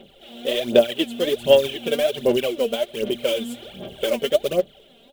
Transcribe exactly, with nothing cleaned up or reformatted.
And uh, it gets pretty small, as you can imagine, but we don't go back there because they don't pick up the dog.